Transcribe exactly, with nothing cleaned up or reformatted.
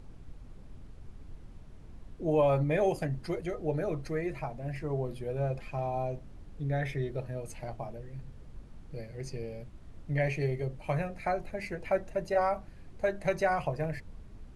我没有很追，就我没有追他，但是我觉得他应该是一个很有才华的人。对，而且应该是一个，好像他他是他他家他他家好像是。